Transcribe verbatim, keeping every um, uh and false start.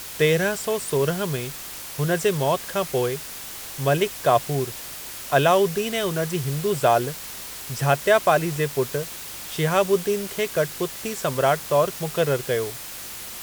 तेरहं सौ सोरहं में हुन जे मौत खां पोइ, मलिक काफूर अलाउद्दीन ऐं उन जी हिंदू ज़ाल झात्यापाली जे पुट शिहाबुद्दीन खे कठपुतली सम्राट तौरु मुक़ररु कयो।